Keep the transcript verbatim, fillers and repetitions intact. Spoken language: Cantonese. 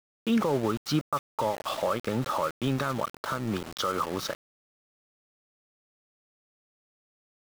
邊個會知北角海景台邊間雲吞麵最好食？